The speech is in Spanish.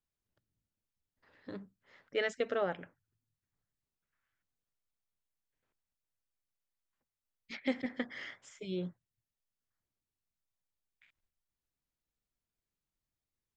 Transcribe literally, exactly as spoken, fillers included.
Tienes que probarlo. Sí,